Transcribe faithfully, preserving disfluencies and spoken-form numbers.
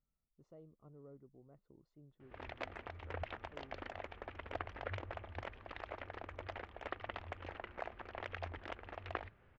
The same unerodable metals seem to have been